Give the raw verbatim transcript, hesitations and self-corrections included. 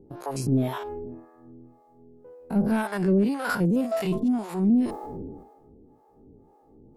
поздняя. Когда она говорила, ходил перед ним во мне